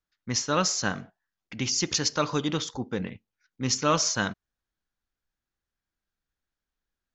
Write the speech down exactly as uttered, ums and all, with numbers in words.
Myslel jsem, když jsi přestal chodit do skupiny, myslel jsem,